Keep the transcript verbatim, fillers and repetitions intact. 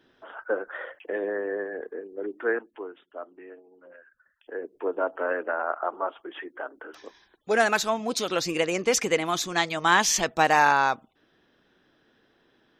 eh, en el tren, pues también eh, pueda atraer a, a más visitantes, ¿no? Bueno, además son muchos los ingredientes que tenemos un año más para